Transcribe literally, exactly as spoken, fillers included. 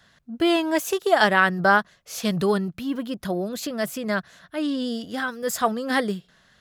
Bank ꯑꯁꯤꯒꯤ ꯑꯔꯥꯟꯕ ꯁꯦꯟꯗꯣꯟ ꯄꯤꯕꯒꯤ ꯊꯧꯑꯣꯡꯁꯤꯡ ꯑꯁꯤꯅ ꯑꯩ ꯌꯥꯝꯅ ꯁꯥꯎꯅꯤꯡꯍꯜꯂꯤ꯫